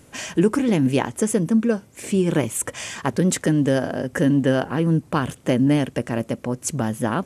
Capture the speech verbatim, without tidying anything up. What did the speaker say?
Lucrurile în viață se întâmplă firesc. Atunci când, când ai un partener pe care te poți baza,